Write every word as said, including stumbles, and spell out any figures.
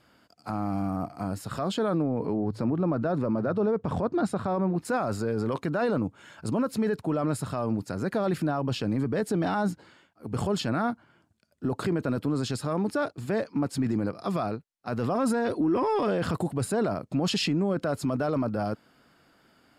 השכר שלנו הוא צמוד למדד, והמדד עולה בפחות מהשכר הממוצע, אז זה לא כדאי לנו. אז בואו נצמיד את כולם לשכר הממוצע. זה קרה לפני ארבע שנים, ובעצם מאז, בכל שנה, לוקחים את הנתון הזה של שכר הממוצע, ומצמידים אליו. אבל, הדבר הזה הוא לא חקוק בסלע, כמו ששינו את ההצמדה למדד,